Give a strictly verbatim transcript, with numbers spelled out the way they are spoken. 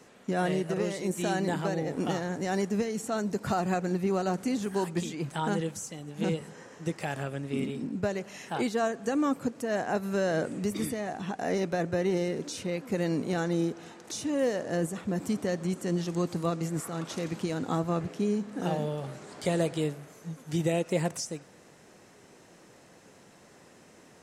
يعني دبي إنسان يعني دبي إنسان دكار هبن في ولا تيجبو بجي أنا رفسين دبي دكار هبن فيري بله إيجار دما كنت أف بزنس بربري تشكرن يعني چه زحمتی تدیتن جبوت و بزنسان چه بکی آن آوا بکی؟ آه کلا که بداية هر تشتغل